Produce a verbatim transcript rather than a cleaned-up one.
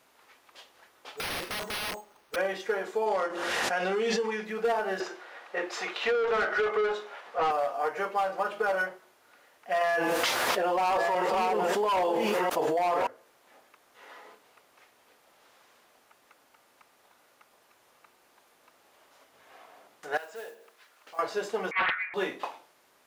Very straightforward, and the reason we do that is it secures our drippers, uh, our drip lines much better, and it allows for an even flow of water. And that's it. Our system is complete.